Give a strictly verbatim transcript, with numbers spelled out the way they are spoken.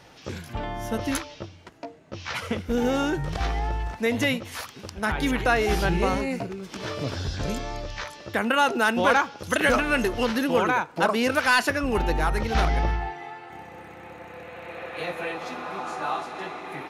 സത്യം നെഞ്ചൈ നക്കി വിട്ടായി നന്മ കണ്ടടാ നന്മ ഇവിടെ രണ്ടെണ്ണുണ്ട് ഒന്നിനും പോടാ ആ ബീറിന്റെ കാശൊക്കെ കൊടുത്തേക്ക് അതെങ്കിലും നടക്കണം.